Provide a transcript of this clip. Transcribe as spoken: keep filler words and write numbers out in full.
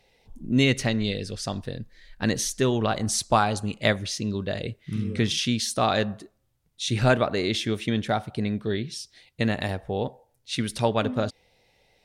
near ten years or something, and it still like inspires me every single day because mm. she started she heard about the issue of human trafficking in Greece in an airport. She was told by the person